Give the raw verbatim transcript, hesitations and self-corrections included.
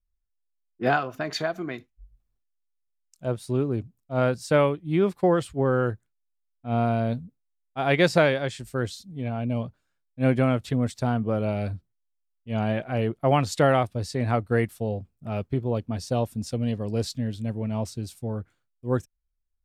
Yeah, well, thanks for having me. Absolutely. Uh, so you, of course, were. Uh, I I guess I, I should first. You know, I know, I know, we don't have too much time, but uh, you know, I I, I want to start off by saying how grateful uh, people like myself and so many of our listeners and everyone else is for the work